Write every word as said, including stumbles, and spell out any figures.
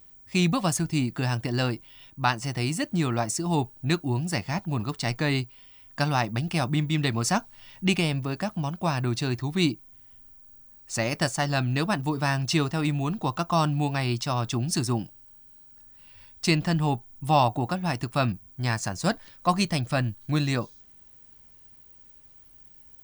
Khi bước vào siêu thị, cửa hàng tiện lợi, bạn sẽ thấy rất nhiều loại sữa hộp, nước uống giải khát nguồn gốc trái cây, các loại bánh kẹo bim bim đầy màu sắc, đi kèm với các món quà đồ chơi thú vị. Sẽ thật sai lầm nếu bạn vội vàng chiều theo ý muốn của các con mua ngay cho chúng sử dụng. Trên thân hộp, vỏ của các loại thực phẩm, nhà sản xuất có ghi thành phần, nguyên liệu.